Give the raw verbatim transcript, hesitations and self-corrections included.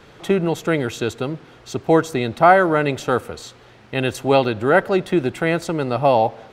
Longitudinal stringer system supports the entire running surface, and it's welded directly to the transom in the hull